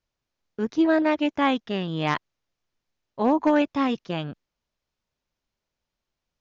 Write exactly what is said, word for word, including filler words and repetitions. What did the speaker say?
浮き輪投げ体験や大声体験